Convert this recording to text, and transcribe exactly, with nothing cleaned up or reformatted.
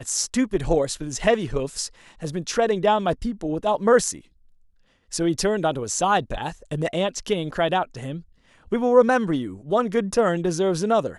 That stupid horse with his heavy hoofs has been treading down my people without mercy." So he turned onto a side path, and the ant king cried out to him, "We will remember you. One good turn deserves another."